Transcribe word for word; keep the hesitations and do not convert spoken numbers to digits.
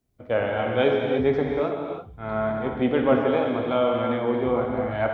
क्या है, आप गाइस ये देख सकते हो, अ, एक प्रीपेड पार्सल है, मतलब मैंने वो जो ऐप